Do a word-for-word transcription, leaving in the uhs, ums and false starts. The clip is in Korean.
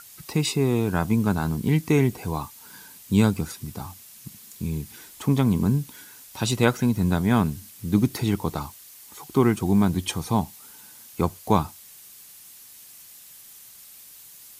테시에 라빈과 나눈 일 대일 대화 이야기였습니다. 이 총장님은 다시 대학생이 된다면 느긋해질 거다. 속도를 조금만 늦춰서 옆과